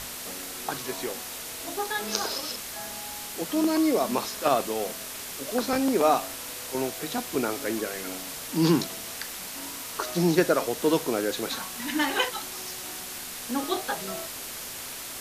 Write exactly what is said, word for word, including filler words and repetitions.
味ですよ。お子さんにはどうですか？大人にはマスタード、お子さんにはこのケチャップなんかいいんじゃないかな。うん。口に入れたらホットドッグの味がしました。残ったね。